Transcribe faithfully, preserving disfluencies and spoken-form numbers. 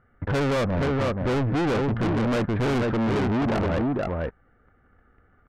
Pull up, pull up, don't do that because you might turn from the lead right.